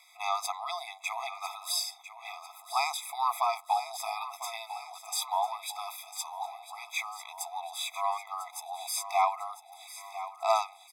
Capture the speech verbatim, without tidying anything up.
Now, as I'm really enjoying those, you know, the last four or five bowls out of the tin with the smaller stuff, it's a little richer, it's a little stronger, it's a little stouter. Um,